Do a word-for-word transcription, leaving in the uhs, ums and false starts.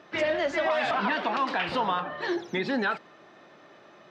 真的是王爽，你看懂那种感受吗？每次你要。